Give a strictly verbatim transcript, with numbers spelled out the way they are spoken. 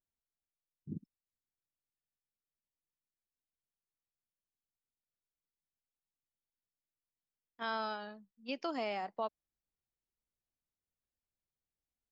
हाँ ये तो है यार।